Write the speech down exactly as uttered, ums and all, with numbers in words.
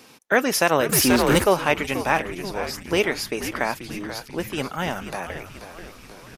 Early satellites used nickel-hydrogen batteries, whilst later spacecraft used lithium-ion batteries.